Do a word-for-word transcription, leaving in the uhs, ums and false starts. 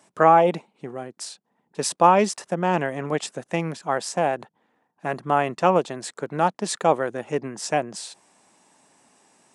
Pride, he writes, despised the manner in which the things are said, and my intelligence could not discover the hidden sense.